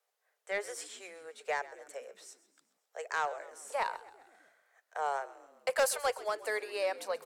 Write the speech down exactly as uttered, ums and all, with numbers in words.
There's this huge gap in the tapes. Like, hours. Yeah. Um, it goes from, like, one thirty a.m. to, like,